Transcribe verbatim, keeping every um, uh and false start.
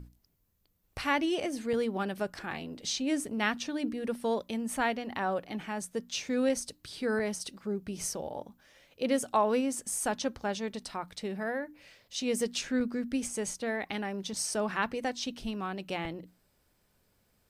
Patty is really one of a kind. She is naturally beautiful inside and out and has the truest, purest groupie soul. It is always such a pleasure to talk to her. She is a true groupie sister, and I'm just so happy that she came on again